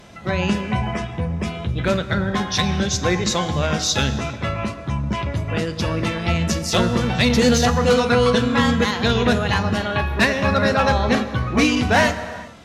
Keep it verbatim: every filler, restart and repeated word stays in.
Rain. You're gonna earn and chain this lady song I sing. Well, join your hands and circle to the left, go, go, the right, go, and I'm gonna left, we back.